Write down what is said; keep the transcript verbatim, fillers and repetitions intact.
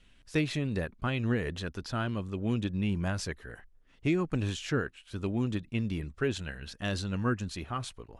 Stationed at Pine Ridge at the time of the Wounded Knee Massacre, he opened his church to the wounded Indian prisoners as an emergency hospital.